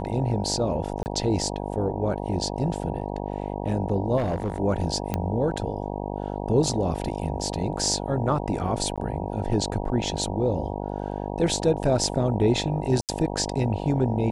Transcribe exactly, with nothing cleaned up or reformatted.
in himself the taste for what is infinite and the love of what is immortal. Those lofty instincts are not the offspring of his capricious will. Their steadfast foundation is fixed in human nature